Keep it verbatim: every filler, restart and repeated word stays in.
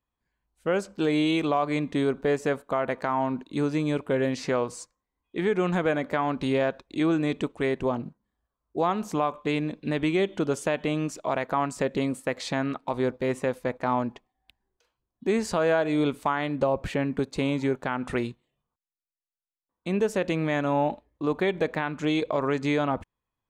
Firstly, log into your PaySafeCard account using your credentials. If you don't have an account yet, you will need to create one. Once logged in, navigate to the Settings or Account Settings section of your PaySafe account. This is where you will find the option to change your country. In the setting menu, locate the country or region option.